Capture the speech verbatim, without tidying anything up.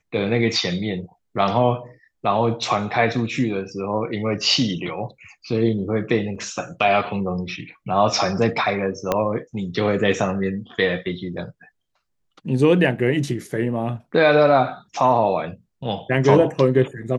的那个前面，然后然后船开出去的时候，因为气流，所以你会被那个伞带到空中去，然后船在开的时候，你就会在上面飞来飞去这样子。你说两个人一起飞吗？对啊，对啊，对啊，超好玩哦！两个人在同一个船上